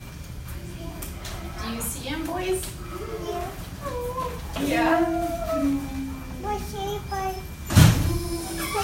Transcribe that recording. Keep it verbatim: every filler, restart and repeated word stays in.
Do you see him, boys? Yeah. Yeah.